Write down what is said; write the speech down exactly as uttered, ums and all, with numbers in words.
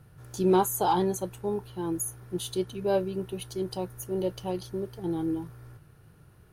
Die Masse eines Atomkerns entsteht überwiegend durch die Interaktion der Teilchen miteinander.